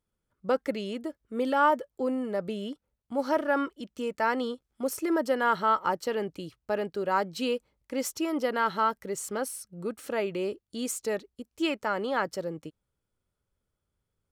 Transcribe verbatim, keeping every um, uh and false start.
बक्रीद्, मिलाद् उन् नबी, मुहर्रम् इत्येतानि मुस्लिमजनाः आचरन्ति, परन्तु राज्ये क्रिस्टियन्जनाः क्रिस्मस्, गुड् फ्रैडे, ईस्टर् इत्येतानि आचरन्ति।